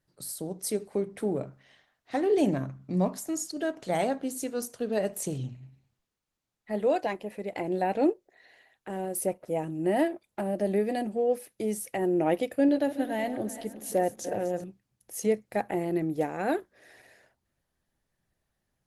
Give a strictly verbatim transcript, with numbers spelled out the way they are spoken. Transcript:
Soziokultur. Hallo Lena, magst du da gleich ein bisschen was drüber erzählen? Hallo, danke für die Einladung. Äh, sehr gerne. Äh, der Löwinnenhof ist ein neu gegründeter Verein. Uns gibt es seit äh, circa einem Jahr.